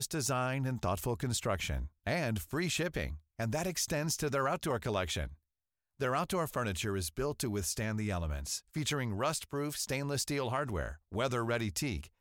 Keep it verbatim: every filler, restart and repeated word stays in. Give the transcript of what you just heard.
design, and thoughtful construction, and free shipping, and that extends to their outdoor collection. Their outdoor furniture is built to withstand the elements, featuring rust-proof stainless steel hardware, weather-ready teak,